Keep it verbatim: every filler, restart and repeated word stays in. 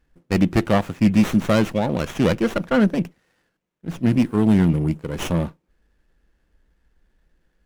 maybe pick off a few decent-sized walleyes, too. I guess I'm trying to think. It was maybe earlier in the week that I saw